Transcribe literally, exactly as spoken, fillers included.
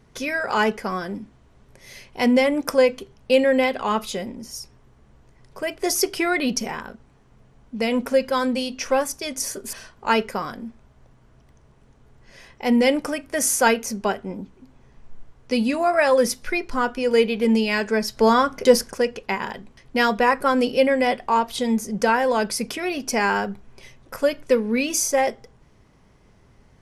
gear icon, and then click Internet Options. Click the Security tab, then click on the Trusted icon, and then click the Sites button. The U R L is pre-populated in the address block. Just click Add. Now back on the Internet Options dialog Security tab, click the Reset